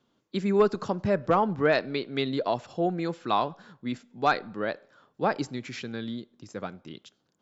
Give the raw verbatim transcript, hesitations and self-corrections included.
If you were to compare brown bread made mainly of wholemeal flour with white bread, what is nutritionally disadvantaged?